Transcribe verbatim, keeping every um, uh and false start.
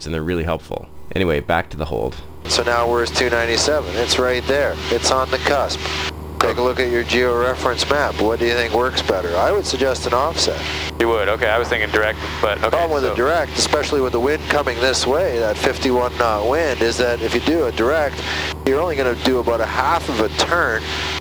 and they're really helpful. Anyway, back to the hold. So now where's two ninety-seven? It's right there. It's on the cusp. Take a look at your georeference map. What do you think works better? I would suggest an offset. You would? Okay, I was thinking direct, but okay. The problem with so. a direct, especially with the wind coming this way, that fifty-one knot wind, is that if you do a direct, you're only going to do about a half of a turn